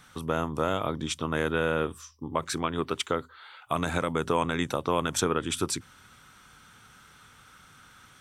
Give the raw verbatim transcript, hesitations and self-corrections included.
z bé em vé a když to nejede v maximálních otačkách a nehrabe to a nelítá to a nepřevratíš to tři